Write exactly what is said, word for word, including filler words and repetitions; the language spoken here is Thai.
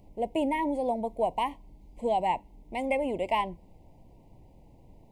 แล้วปีหน้ามึงจะลงประกวดปะเผื่อแบบแม่งได้ไปอยู่ด้วยกัน